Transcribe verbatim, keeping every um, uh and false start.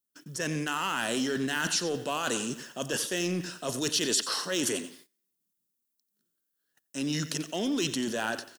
deny your natural body of the thing of which it is craving. And you can only do that